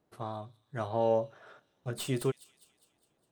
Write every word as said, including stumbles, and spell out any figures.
方，然后呃去做。